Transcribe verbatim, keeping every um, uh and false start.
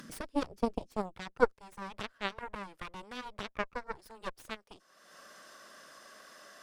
xuất hiện trên thị trường cá cược thế giới đã khá lâu đời và đến nay đã có cơ hội du nhập sang thị